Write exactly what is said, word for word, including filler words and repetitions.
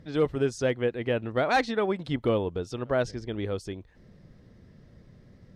to do it for this segment. Again, actually, no, we can keep going a little bit. So Nebraska is going to be hosting